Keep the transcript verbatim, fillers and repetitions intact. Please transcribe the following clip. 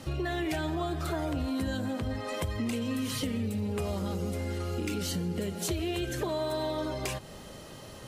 能让我快乐，你是我一生的寄托。